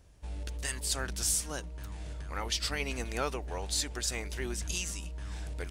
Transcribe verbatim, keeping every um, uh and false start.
But then it started to slip. When I was training in the other world, Super Saiyan three was easy, but